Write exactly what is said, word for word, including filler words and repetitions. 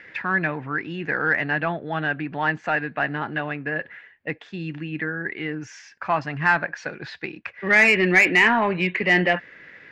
turnover either. And I don't want to be blindsided by not knowing that a key leader is causing havoc, so to speak. Right. And right now you could end up